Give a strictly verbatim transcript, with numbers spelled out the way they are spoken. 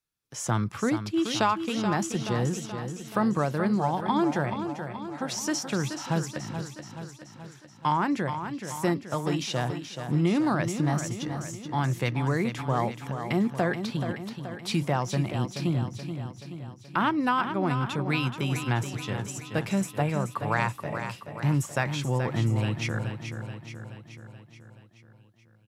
Some pretty, Some pretty shocking, shocking messages, messages from brother-in-law Andre, Andre, her sister's husband. Andre, Andre sent Alicia, Alicia numerous, numerous messages, messages on February twelfth and thirteenth, twenty eighteen. I'm not going to read these messages because they are graphic and sexual in nature.